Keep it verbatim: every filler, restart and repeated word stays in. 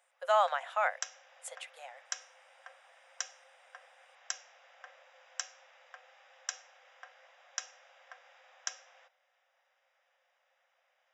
With all my heart, said Tregear.